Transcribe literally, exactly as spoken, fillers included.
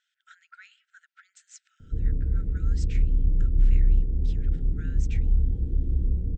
On the grave of the prince's father grew a rose tree, a very beautiful rose tree.